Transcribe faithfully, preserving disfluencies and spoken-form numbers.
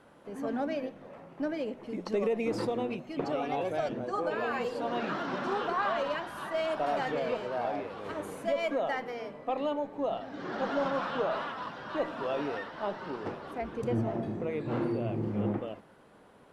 Sono veri? Non vedi che è più giovane? Te credi che sono vittima? Più giovane, no, so, tu vai, tu vai, assettate, assettate. Parliamo qua, parliamo qua. Che qua, io? Ah, tu. Senti, tesoro. Prego,